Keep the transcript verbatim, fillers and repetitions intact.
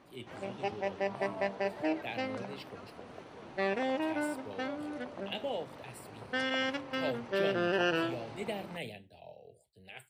اپیزود دوم در موردش کنش کنم. اسباب نبافت اسبی تا جان پیاده در نینداخت، نفس